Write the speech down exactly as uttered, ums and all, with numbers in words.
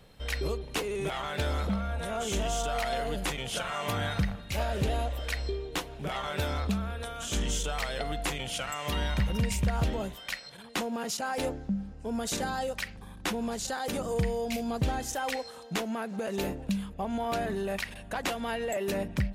Okay. Ghana, Shisha, everything Shamaya. Ghana, Shisha, everything Shamaya. Mister Boy, Mama Shayo, Mama Shayo, Mama Shayo, Mama Gashawo, Mama Gbele, Mama Ele, Kajama Lele.